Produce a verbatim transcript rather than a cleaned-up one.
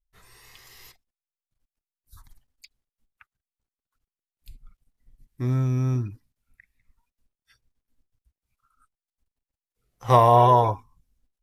음, 아,